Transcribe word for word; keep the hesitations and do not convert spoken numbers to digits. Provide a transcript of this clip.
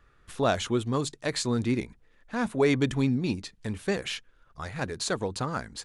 Flesh was most excellent eating, halfway between meat and fish. I had it several times.